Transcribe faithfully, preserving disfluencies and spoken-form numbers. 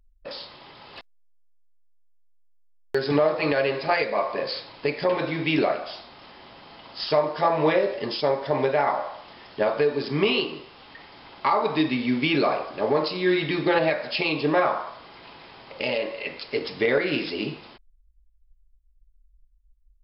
There's another thing I didn't tell you about this. They come with U V lights. Some come with and some come without. Now if it was me, I would do the U V light. Now once a year you do going to have to change them out. And it's, it's very easy.